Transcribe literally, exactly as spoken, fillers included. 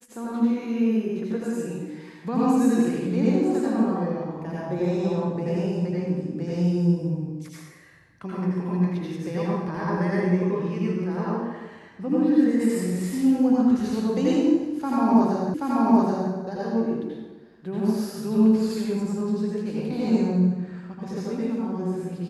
questão de, tipo assim, vamos dizer assim, mesmo você numa época bem, bem, bem, bem, como, como é que diz, bem alocado, né, bem corrido e tal, vamos dizer assim, se uma pessoa bem famosa, famosa, da Hollywood, de uns, de uns filmes dos anos oitenta, quem é uma pessoa bem famosa aqui,